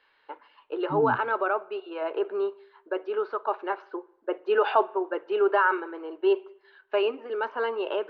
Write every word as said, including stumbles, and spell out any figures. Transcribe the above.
اللي هو إمم. أنا باربّي ابني، بادّي له ثقة في نَفْسه، بادّي له حُب وبادّي له دعم من البيت، فينزل مثلًا يقابل